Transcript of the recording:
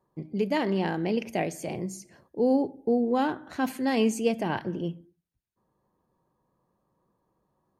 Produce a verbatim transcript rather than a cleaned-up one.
li dan jagħmel iktar sens u huwa ħafna iżjed għaqli.